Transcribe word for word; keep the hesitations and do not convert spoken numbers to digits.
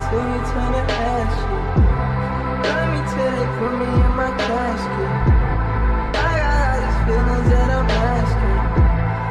Till you turn to ashes. Let me take from me in my casket. I got all these feelings that I'm asking.